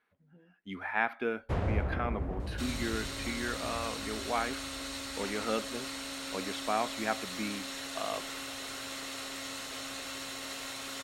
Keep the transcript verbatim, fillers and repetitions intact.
You have to be accountable to your to your uh your wife or your husband or your spouse. You have to be uh